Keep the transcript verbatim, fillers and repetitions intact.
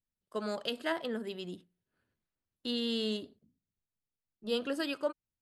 como extra en los D V D. Y, y incluso yo